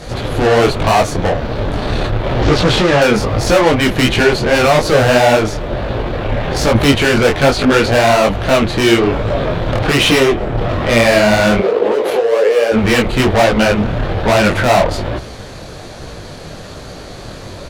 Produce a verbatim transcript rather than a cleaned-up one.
full as possible. This machine has several new features, and it also has some features that customers have come to appreciate and look for in the M Cube Whiteman line of trowels.